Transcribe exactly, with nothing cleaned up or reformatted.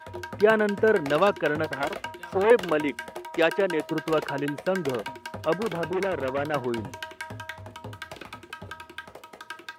त्यानंतर नवा कर्णधार शोएब मलिक त्याच्या नेतृत्वाखालील संघ अबुधाबीला रवाना होईल.